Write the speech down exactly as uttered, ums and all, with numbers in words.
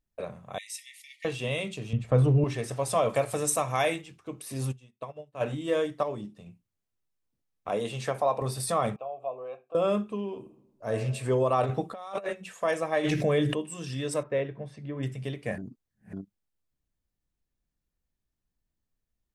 Aí você me fica a gente, a gente faz o rush. Aí você fala assim, ó, eu quero fazer essa raid porque eu preciso de tal montaria e tal item. Aí a gente vai falar pra você assim, ó, então o valor é tanto. Aí a gente vê o horário com o cara, a gente faz a raid com ele todos os dias até ele conseguir o item que ele quer.